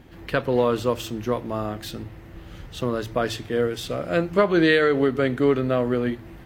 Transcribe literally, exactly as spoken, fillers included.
capitalise off some drop marks and some of those basic areas. So, and probably the area we've been good and they'll really